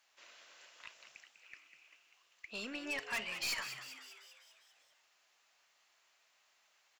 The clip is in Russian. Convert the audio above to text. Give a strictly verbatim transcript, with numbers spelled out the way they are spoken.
имени Олеся.